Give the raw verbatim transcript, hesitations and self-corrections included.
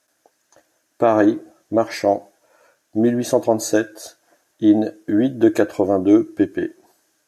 Paris, Marchant, mille huit cent trente-sept, in huit de quatre-vingt-deux pp.